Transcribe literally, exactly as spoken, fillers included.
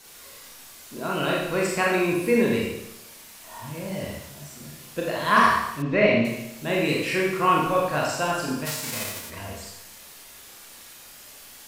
I don't know, voice having infinity. Oh, yeah. But the, ah, and then maybe a true crime podcast starts to investigate the case.